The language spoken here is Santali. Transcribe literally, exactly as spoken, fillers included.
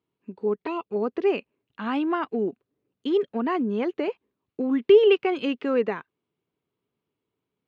ᱜᱚᱴᱟ ᱚᱛ ᱨᱮ ᱟᱭᱢᱟ ᱩᱯ ! ᱤᱧ ᱚᱱᱟ ᱧᱮᱞᱛᱮ ᱩᱞᱴᱤᱭ ᱞᱮᱠᱟᱧ ᱟᱹᱭᱠᱟᱹᱣ ᱮᱫᱟ ᱾